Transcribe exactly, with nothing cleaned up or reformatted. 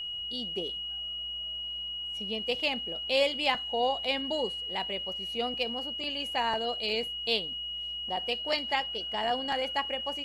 y de. Siguiente ejemplo. Él viajó en bus. La preposición que hemos utilizado es en. Date cuenta que cada una de estas preposiciones